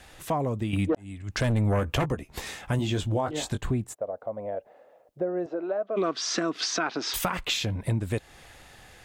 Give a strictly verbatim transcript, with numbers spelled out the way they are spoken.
follow the, yeah. the trending word Tubridy, and you just watch yeah. the tweets that are coming out. There is a level of self-satisfaction in the video.